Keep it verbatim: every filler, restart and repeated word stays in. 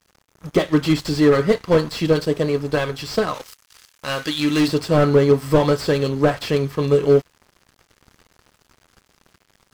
get reduced to zero hit points, you don't take any of the damage yourself. Uh, but you lose a turn where you're vomiting and retching from the